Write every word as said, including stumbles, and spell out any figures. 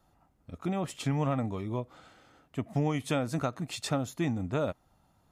끊임없이 질문하는 거, 이거 좀 부모 입장에서는 가끔 귀찮을 수도 있는데